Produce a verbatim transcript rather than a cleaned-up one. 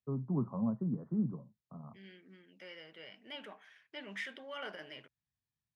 都肚疼了，这也是一种啊。嗯嗯，对对对，那种那种吃多了的那种。